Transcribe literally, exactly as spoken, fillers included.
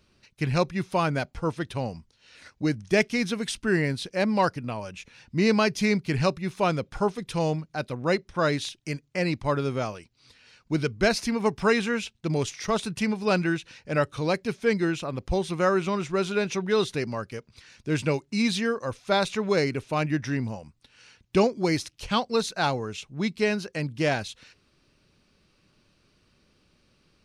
can help you find that perfect home. With decades of experience and market knowledge, me and my team can help you find the perfect home at the right price in any part of the Valley. With the best team of appraisers, the most trusted team of lenders, and our collective fingers on the pulse of Arizona's residential real estate market, there's no easier or faster way to find your dream home. Don't waste countless hours, weekends, and gas